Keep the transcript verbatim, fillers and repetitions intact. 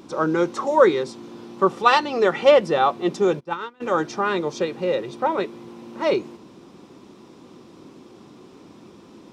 are notorious for flattening their heads out into a diamond or a triangle shaped head. He's probably, hey,